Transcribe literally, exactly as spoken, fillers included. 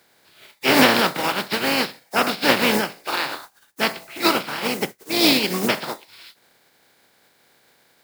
In the laboratories, observing the fire that purified mean metals.